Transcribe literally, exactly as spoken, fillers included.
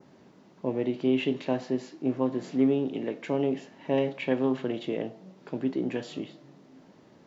while mediation classes involve the slimming electronics hair travel furniture and computer industries